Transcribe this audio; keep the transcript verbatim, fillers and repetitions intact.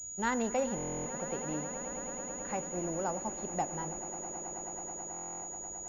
หน้านี้ก็ยังเห็นปกติดีใครจะไปรู้เราว่าเขาคิดแบบนั้น